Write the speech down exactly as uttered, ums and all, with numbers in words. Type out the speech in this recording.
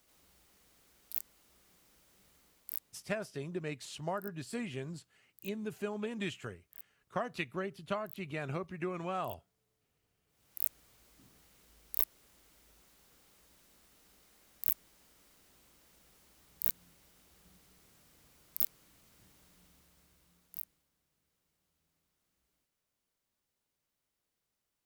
It's testing to make smarter decisions in the film industry. Kartik, great to talk to you again. Hope you're doing well.